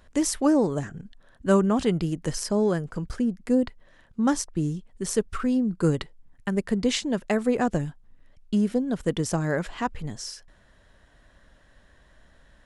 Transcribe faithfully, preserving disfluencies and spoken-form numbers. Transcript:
This will, then, though not indeed the sole and complete good, must be the supreme good and the condition of every other, even of the desire of happiness.